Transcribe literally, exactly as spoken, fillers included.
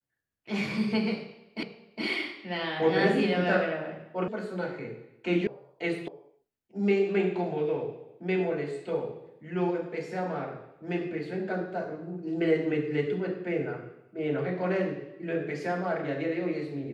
No, no, Podrías sí, no veo, disfrutar pero bueno. por personaje que yo esto me me incomodó, me molestó, lo empecé a amar, me empezó a encantar, mm, me me le tuve pena, me enojé con él y lo empecé a amar, y a día de hoy es mi